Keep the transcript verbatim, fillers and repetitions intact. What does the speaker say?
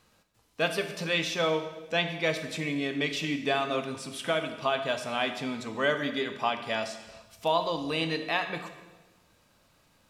That's it for today's show. Thank you guys for tuning in. Make sure you download and subscribe to the podcast on iTunes or wherever you get your podcasts. Follow Landon at Mc...